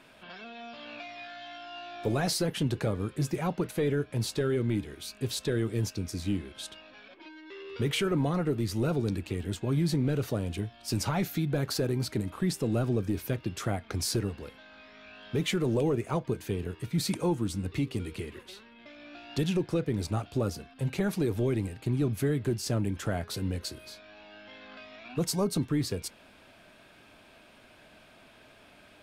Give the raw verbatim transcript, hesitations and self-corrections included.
The last section to cover is the output fader and stereo meters, if stereo instance is used. Make sure to monitor these level indicators while using Metaflanger, since high feedback settings can increase the level of the affected track considerably. Make sure to lower the output fader if you see overs in the peak indicators. Digital clipping is not pleasant, and carefully avoiding it can yield very good sounding tracks and mixes. Let's load some presets.